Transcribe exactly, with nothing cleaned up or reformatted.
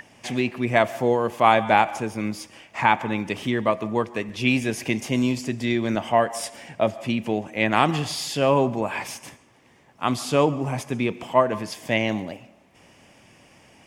Next week we have four or five baptisms happening to hear about the work that Jesus continues to do in the hearts of people. And I'm just so blessed. I'm so blessed to be a part of his family.